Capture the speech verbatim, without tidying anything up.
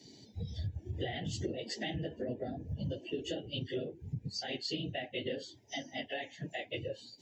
Plans to expand the program in the future include sightseeing packages and attraction packages.